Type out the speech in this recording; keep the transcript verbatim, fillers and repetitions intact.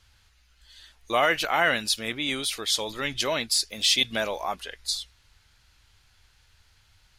Large irons may be used for soldering joints in sheet metal objects.